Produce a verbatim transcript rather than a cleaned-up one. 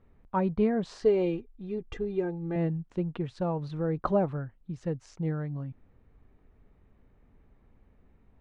"I dare say you two young men think yourselves very clever," he said sneeringly.